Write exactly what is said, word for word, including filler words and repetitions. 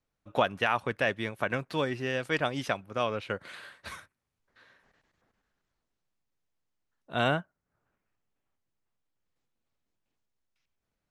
管家会带兵，反正做一些非常意想不到的事儿。嗯，